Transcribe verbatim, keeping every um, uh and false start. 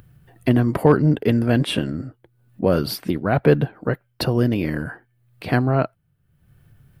An important invention was the rapid rectilinear camera.